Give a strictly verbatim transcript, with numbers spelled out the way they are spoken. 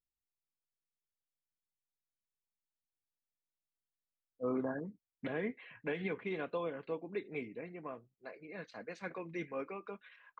Ừ, đấy, đấy, đấy, nhiều khi là tôi là tôi cũng định nghỉ đấy, nhưng mà lại nghĩ là chả biết sang công ty mới có có